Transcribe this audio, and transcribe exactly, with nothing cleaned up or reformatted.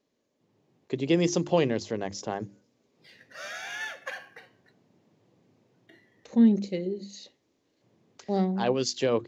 Could you give me some pointers for next time? Pointers? Well, I was joking.